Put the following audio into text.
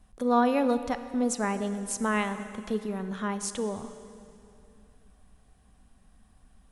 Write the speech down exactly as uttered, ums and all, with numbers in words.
The lawyer looked up from his writing and smiled at the figure on the high stool.